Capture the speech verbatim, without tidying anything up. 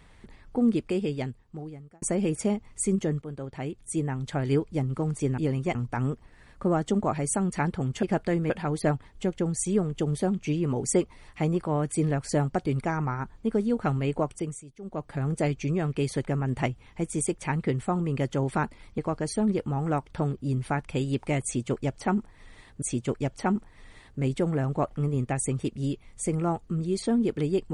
工業機器人、無人駕駛汽車、先進半導體、智能材料、人工智能二零一五等。佢話中國喺生產同出及對美出口上着重使用重商主義模式，喺呢個戰略上不斷加碼。呢個要求美國正視中國強制轉讓技術嘅問題，喺知識產權方面嘅做法，美國嘅商業網絡同研發企業嘅持續入侵，持續入侵。美中兩國五年達成協議，承諾唔以商業利益